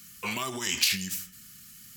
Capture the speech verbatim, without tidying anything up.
On my way, Chief.